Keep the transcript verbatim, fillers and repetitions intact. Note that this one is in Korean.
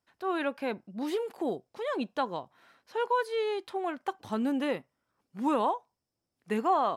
또 이렇게 무심코 그냥 있다가 설거지통을 딱 봤는데 뭐야? 내가